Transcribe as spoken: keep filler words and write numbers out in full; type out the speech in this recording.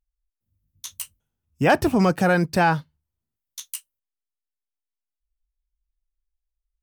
Ya tafi makaranta.